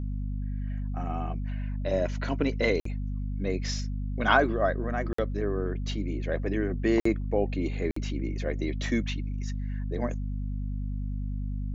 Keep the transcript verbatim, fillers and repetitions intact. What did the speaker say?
Um, if company A makes, when I grew right, when I grew up, there were T Vs, right? But they were big, bulky, heavy T Vs, right? They were tube T Vs. They weren't